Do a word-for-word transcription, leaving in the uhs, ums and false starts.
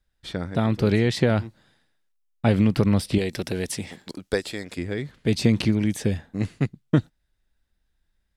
Tam to riešia. Aj vnútornosti, aj toto veci. Pečienky, hej? Pečienky ulice.